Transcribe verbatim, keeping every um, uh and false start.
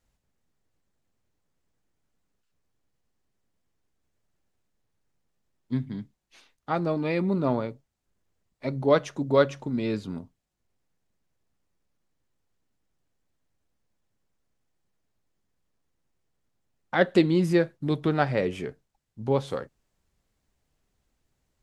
Uhum. Ah, não, não é emo, não. É, é gótico, gótico mesmo. Artemisia Noturna Regia. Boa sorte.